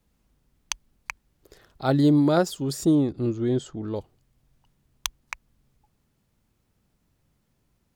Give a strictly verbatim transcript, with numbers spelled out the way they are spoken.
A lin maa suusiin n-zo n-suui lɔ.